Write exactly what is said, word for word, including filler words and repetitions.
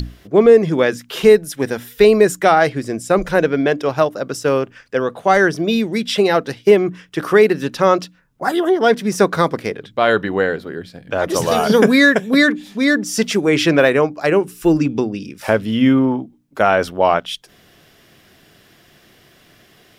woman who has kids with a famous guy who's in some kind of a mental health episode that requires me reaching out to him to create a detente. Why do you want your life to be so complicated? Buyer beware is what you're saying. That's just, a lot. It's a weird, weird, weird situation that I don't, I don't fully believe. Have you guys watched